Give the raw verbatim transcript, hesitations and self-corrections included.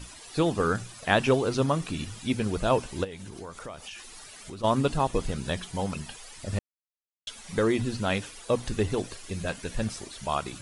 Silver, agile as a monkey, even without leg or crutch, was on the top of him next moment, and had buried his knife up to the hilt in that defenseless body.